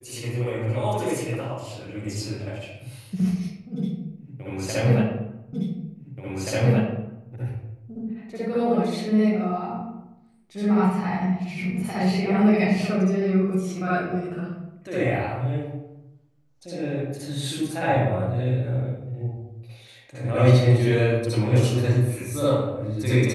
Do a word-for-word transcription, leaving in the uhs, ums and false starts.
茄子味，哦，这个茄子好吃，就可以吃下去。我们相反，我们相反。这跟我吃那个芝麻菜是什么菜是一样的感受，就有股奇怪的味道。对呀、因为这个这是蔬菜嘛，这呃嗯，对然后以前觉得怎么会有蔬菜是紫色的，就是这个